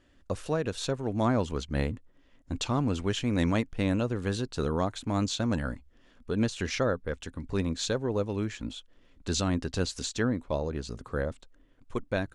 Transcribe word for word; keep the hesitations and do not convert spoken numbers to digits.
A flight of several miles was made, and Tom was wishing they might pay another visit to the Roxmond Seminary, but Mister Sharp, after completing several evolutions designed to test the steering qualities of the craft, put back